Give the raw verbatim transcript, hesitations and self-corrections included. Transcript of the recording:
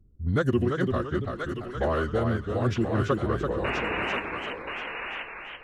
negatively impacted by them largely unaffected by the virus.